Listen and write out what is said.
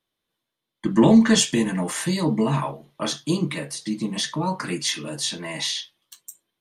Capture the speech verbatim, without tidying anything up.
De blomkes binne no feal blau, as ynket dy't yn 'e skoalke ritsje luts nis.